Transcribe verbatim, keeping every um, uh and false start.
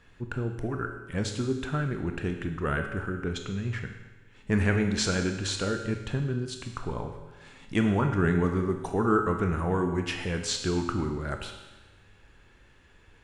hotel porter as to the time it would take to drive to her destination, and having decided to start at ten minutes to twelve, in wondering whether the quarter of an hour which had still to elapse